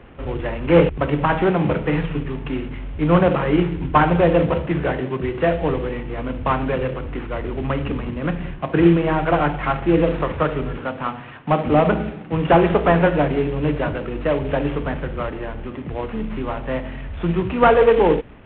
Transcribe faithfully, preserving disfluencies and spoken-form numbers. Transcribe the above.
हो जाएंगे। बाकी पांचवें नंबर पे है सुजुकी। इन्होंने भाई बानवे हजार बत्तीस गाड़ी को बेचा है ऑल ओवर इंडिया में, बानवे हजार बत्तीस गाड़ियों को मई के महीने में। अप्रैल में यह आंकड़ा अट्ठासी हजार सड़सठ यूनिट का था, मतलब उनचालीस सौ पैंसठ गाड़ियां इन्होंने ज्यादा बेचा है, उनचालीस सौ पैंसठ गाड़ियां, जो कि बहुत ही अच्छी बात है। सुजुकी वाले देखो